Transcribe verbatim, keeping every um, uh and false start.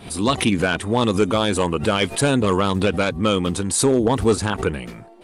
It's lucky that one of the guys on the dive turned around at that moment and saw what was happening.